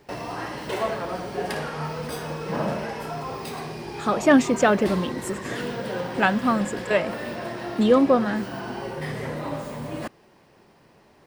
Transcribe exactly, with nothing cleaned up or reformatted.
好像是叫这个名字，蓝胖子。对，你用过吗？